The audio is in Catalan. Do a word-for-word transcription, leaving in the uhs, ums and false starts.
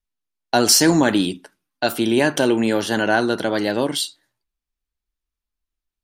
El seu marit, afiliat a la Unió General de Treballadors